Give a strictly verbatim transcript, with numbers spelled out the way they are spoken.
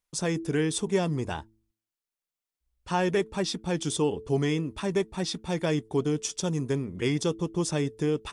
사이트를 소개합니다. 팔백팔십팔 주소 도메인 팔백팔십팔 가입코드 추천인 등 메이저 토토 사이트